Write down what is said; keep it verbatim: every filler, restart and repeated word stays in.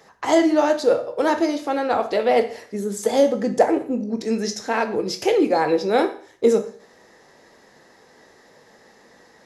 All die Leute, unabhängig voneinander auf der Welt, dieses selbe Gedankengut in sich tragen und ich kenne die gar nicht, ne? Ich so